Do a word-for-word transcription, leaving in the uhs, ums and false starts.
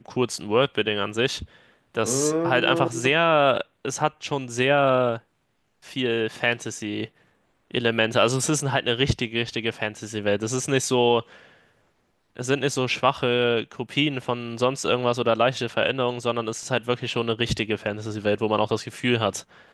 coolsten Worldbuilding an sich. Das halt einfach Äh, sehr, es hat schon sehr viel Fantasy-Elemente. Also es ist halt eine richtige, richtige Fantasy-Welt. Es ist nicht so, es sind nicht so schwache Kopien von sonst irgendwas oder leichte Veränderungen, sondern es ist halt wirklich schon eine richtige Fantasy-Welt, wo man auch das Gefühl hat,